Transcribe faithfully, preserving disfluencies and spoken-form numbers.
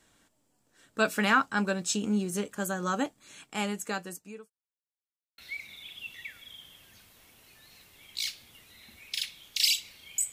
But for now, I'm going to cheat and use it because I love it. And it's got this beautiful...